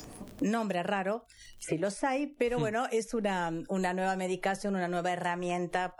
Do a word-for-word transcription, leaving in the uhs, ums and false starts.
Nombre raro, sí los hay, pero bueno, es una, una nueva medicación, una nueva herramienta